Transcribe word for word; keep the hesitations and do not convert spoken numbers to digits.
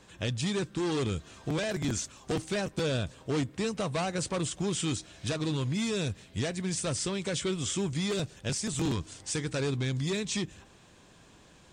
é diretor. O ERGS oferta oitenta vagas para os cursos de agronomia e administração em Cachoeiro do Sul via SISU. Secretaria do Meio Ambiente